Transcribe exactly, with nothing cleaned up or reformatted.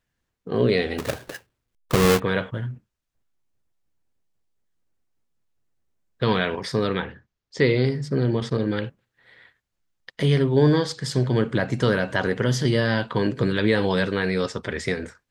Uy, a mí me encanta. ¿Cómo voy a comer afuera? Como el almuerzo normal. Sí, es un almuerzo normal. Hay algunos que son como el platito de la tarde, pero eso ya con, con la vida moderna han ido desapareciendo.